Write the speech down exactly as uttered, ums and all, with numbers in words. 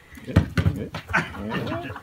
Good, good.